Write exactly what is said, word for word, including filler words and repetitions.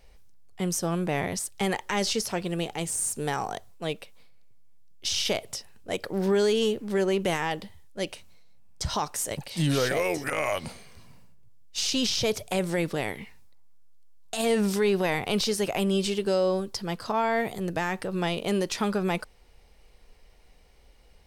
I'm so embarrassed. And as she's talking to me, I smell it. Like shit. Like really, really bad. Like toxic. You're like, oh God. She shit everywhere. Everywhere. And she's like, I need you to go to my car in the back of my, in the trunk of my car.